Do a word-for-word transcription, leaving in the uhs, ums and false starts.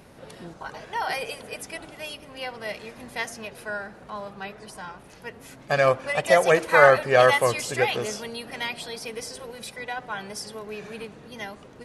Well, no, it, it's good that you can be able to, you're confessing it for all of Microsoft. But I know, but I can't wait for our P R folks to get this. Is when you can actually say, this is what we've screwed up on, this is what we, we did, you know,